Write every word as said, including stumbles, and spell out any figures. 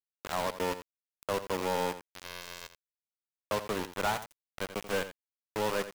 alebo celkovo celkový zrak, pretože človek